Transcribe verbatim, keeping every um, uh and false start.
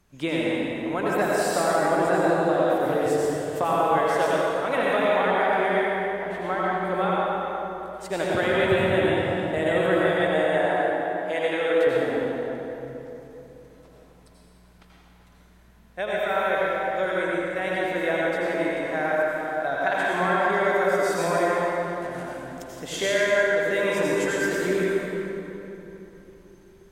Again, when does that start? What does that look like for his followers? So I'm going to invite Mark up here. Actually, Mark, come up. He's going to pray with him and, and over him and then uh, hand it over to him. Heavenly Father, Lord, we thank you for the opportunity to have uh, Pastor Mark here with us this morning to share